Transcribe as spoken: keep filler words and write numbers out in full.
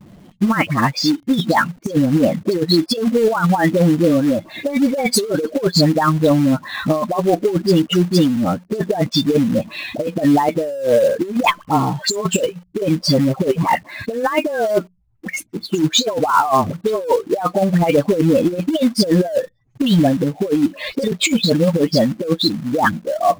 麦卡锡力量见了面，这个是千呼万唤终于见了面。但是在所有的过程当中呢，呃，包括过境出境啊这段期间里面，哎，本来的力量啊缩水变成了会谈，本来的主秀吧哦就要公开的会面，也变成了闭门的会议，这个去程跟回程都是一样的哦。